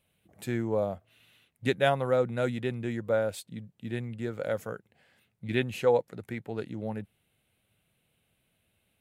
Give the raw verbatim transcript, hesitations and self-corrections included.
to uh, get down the road and know you didn't do your best, you you didn't give effort, you didn't show up for the people that you wanted.